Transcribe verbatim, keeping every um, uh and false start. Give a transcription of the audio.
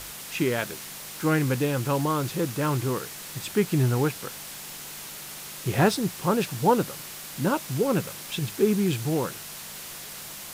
she added, drawing Madame Valmont's head down to her and speaking in a whisper. "He hasn't punished one of them, not one of them, since baby was born.